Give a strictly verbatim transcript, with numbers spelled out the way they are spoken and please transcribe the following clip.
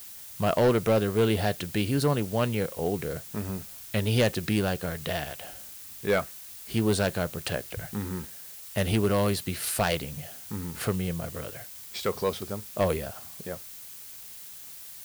my older brother really had to be, he was only one year older, mm-hmm. and he had to be like our dad. Yeah. He was like our protector. Mm-hmm. And he would always be fighting mm-hmm. for me and my brother. Still close with him? Oh, yeah. Yeah.